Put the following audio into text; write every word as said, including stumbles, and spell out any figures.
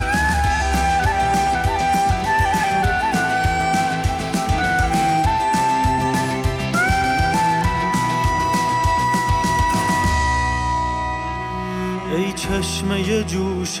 ای چشمه جوش